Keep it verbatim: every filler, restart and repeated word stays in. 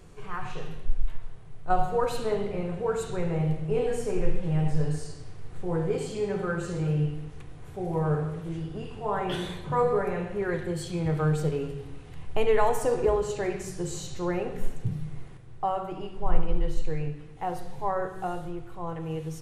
passion of horsemen and horsewomen in the state of Kansas for this university, for the equine program here at this university. And it also illustrates the strength of the equine industry as part of the economy of the